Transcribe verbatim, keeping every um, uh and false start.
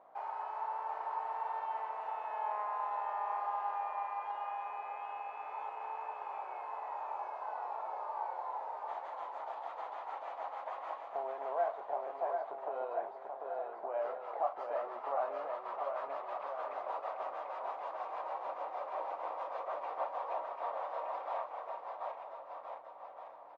Where it cuts end grain.